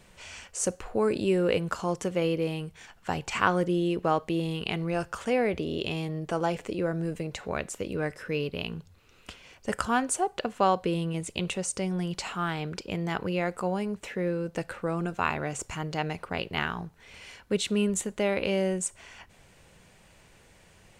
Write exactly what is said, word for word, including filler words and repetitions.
support you in cultivating vitality, well-being, and real clarity in the life that you are moving towards, that you are creating. The concept of well-being is interestingly timed in that we are going through the coronavirus pandemic right now, which means that there is